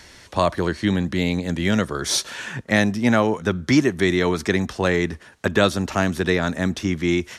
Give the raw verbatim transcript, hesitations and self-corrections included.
popular human being in the universe. And, you know, the Beat It video was getting played a dozen times a day on M T V.